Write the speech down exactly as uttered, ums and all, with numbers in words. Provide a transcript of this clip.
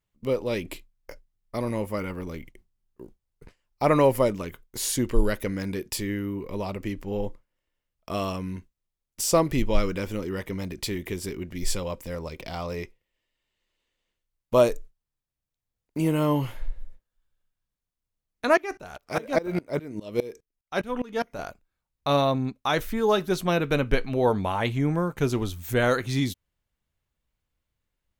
but like, I don't know if I'd ever like, I don't know if I'd like super recommend it to a lot of people. Um, some people I would definitely recommend it to because it would be so up there like alley. But, you know, and I get that. I, get I didn't. That. I didn't love it. I totally get that. Um, I feel like this might have been a bit more my humor because it was very. Because he's